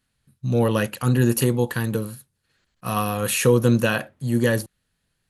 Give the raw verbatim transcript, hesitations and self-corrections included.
more like under the table kind of uh show them that you guys